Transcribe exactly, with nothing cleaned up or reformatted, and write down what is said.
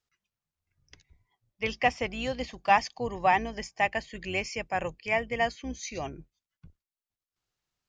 Del caserío de su casco urbano destaca su iglesia parroquial de la Asunción.